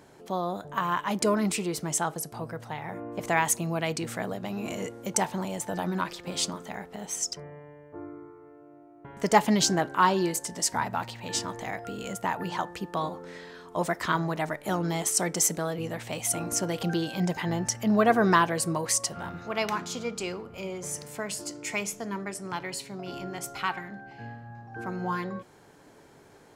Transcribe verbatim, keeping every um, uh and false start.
Uh, I don't introduce myself as a poker player. If they're asking what I do for a living, it, it definitely is that I'm an occupational therapist. The definition that I use to describe occupational therapy is that we help people overcome whatever illness or disability they're facing so they can be independent in whatever matters most to them. What I want you to do is first trace the numbers and letters for me in this pattern from one